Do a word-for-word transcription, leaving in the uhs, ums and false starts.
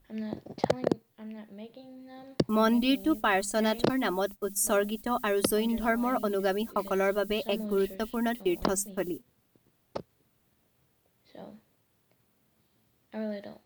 মন্দিৰটো পাৰ্শ্বনাথৰ নামত উৎসৰ্গিত আৰু জৈন ধৰ্মৰ অনুগামীসকলৰ বাবে এক গুৰুত্বপূৰ্ণ তীৰ্থস্থলী।